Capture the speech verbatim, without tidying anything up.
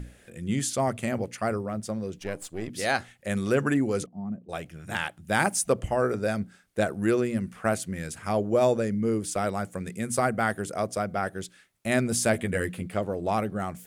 And you saw Campbell try to run some of those jet sweeps. Yeah. And Liberty was on it like that. That's the part of them that really impressed me, is how well they move sideline from the inside backers, outside backers, and the secondary can cover a lot of ground